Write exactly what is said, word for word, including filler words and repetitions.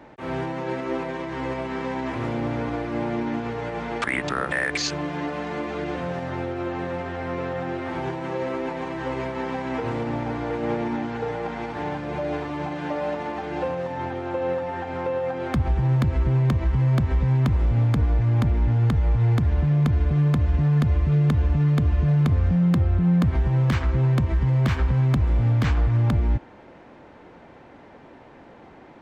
Peter X.